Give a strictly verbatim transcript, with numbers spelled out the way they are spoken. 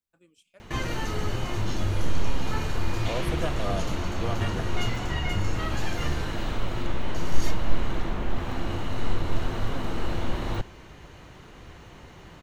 هو الفكرة إن الموضوع ناجح.